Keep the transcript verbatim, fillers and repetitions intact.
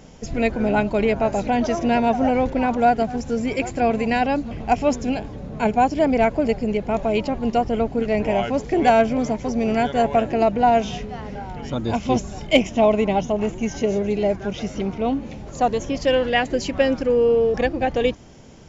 Spune cu melancolie Papa Francesc, noi am avut noroc, n-a plouat, a fost o zi extraordinară, a fost un al patrulea miracol de când e Papa aici, în toate locurile în care a fost, când a ajuns a fost minunată, parcă la Blaj a fost extraordinar, s-au deschis cerurile pur și simplu. S-au deschis cerurile astăzi și pentru greco-catolici.